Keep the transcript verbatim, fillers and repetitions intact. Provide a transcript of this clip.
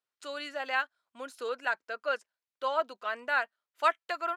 चोरी जाल्या म्हूण सोद लागतकच तो दुकानदार फट्ट करून